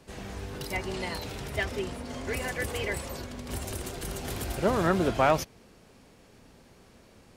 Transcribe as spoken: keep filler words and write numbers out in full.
Tagging now. Southeast. three hundred meters. I don't remember the bile...